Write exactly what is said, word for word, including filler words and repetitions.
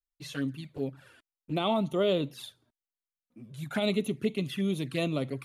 certain people. Now on Threads, you kind of get to pick and choose again, like, okay,